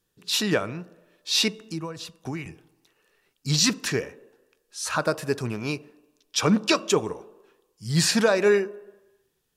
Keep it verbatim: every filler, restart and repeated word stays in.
칠 년 십일월 십구일 이집트의 사다트 대통령이 전격적으로 이스라엘을